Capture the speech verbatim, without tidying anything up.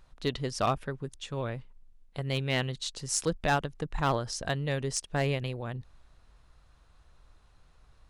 accepted his offer with joy, and they managed to slip out of the palace unnoticed by anyone.